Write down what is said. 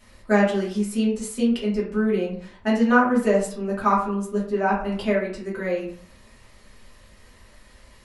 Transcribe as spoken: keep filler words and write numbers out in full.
Gradually he seemed to sink into brooding, and did not resist when the coffin was lifted up and carried to the grave.